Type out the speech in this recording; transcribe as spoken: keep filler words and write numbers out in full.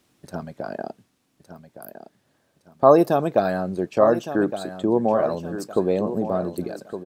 atomic ion. Atomic ion. Polyatomic ions are charged groups of two or more elements covalently bonded together.